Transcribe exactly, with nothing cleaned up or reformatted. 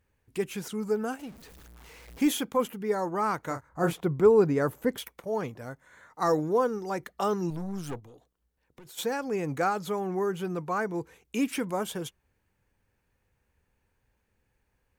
get you through the night. He's supposed to be our rock, our, our stability, our fixed point, our, our one like unlosable. But sadly, in God's own words in the Bible, each of us has